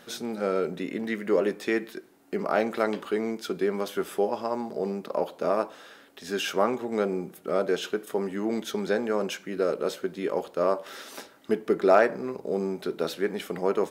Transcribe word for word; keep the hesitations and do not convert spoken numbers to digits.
Wir müssen die Individualität im Einklang bringen zu dem, was wir vorhaben, und auch da diese Schwankungen, ja, der Schritt vom Jugend- zum Seniorenspieler, dass wir die auch da mit begleiten, und das wird nicht von heute auf